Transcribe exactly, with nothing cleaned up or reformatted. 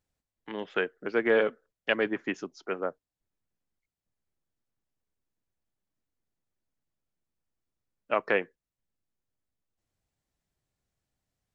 Não sei. Mas é que é, é meio difícil de se pensar. Ok.